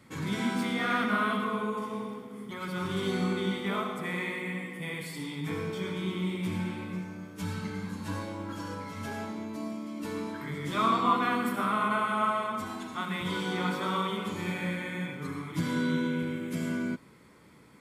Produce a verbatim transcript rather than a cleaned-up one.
잊지 않아도 여전히 우리 곁에 계시는 주님, 그 영원한 사랑 안에 이어져 있는